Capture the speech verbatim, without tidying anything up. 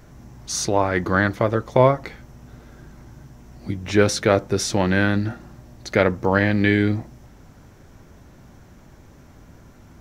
Sly grandfather clock. We just got this one in. It's got a brand new